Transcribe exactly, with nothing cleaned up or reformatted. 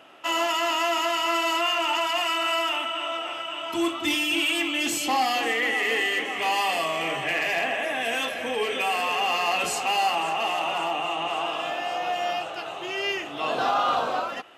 तू दीन सारे का है खुलासा।